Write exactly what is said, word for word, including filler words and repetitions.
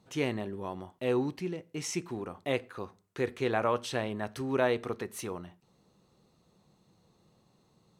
tiene all'uomo, è utile e sicuro. Ecco perché la roccia è natura e protezione.